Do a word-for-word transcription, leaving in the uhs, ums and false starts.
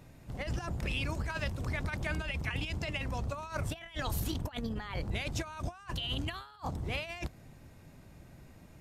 Es la piruja de tu jefa que anda de caliente en el motor. Cierra el hocico, animal. ¿Le echo agua? ¡Que no! ¡Le